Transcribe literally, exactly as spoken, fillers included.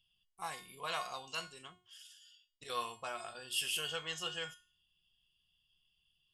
Ah, igual a- abundante, ¿no? Digo, para, yo, yo, yo pienso yo.